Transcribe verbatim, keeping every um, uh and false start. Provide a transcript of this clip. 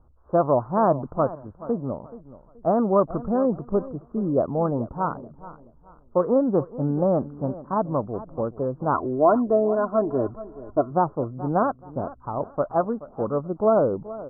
Several had departed the signal, and were preparing to put to sea at morning tide. For in this immense and admirable port there is not one day in a hundred that vessels do not set out for every quarter of the globe,